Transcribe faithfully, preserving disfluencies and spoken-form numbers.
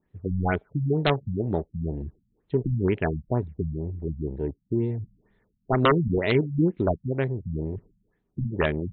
Hùng là không muốn đâu muốn một mình. Chúng tôi nghĩ rằng ta giận vì người kia. Ta muốn người ấy biết là ta đang giận. Giận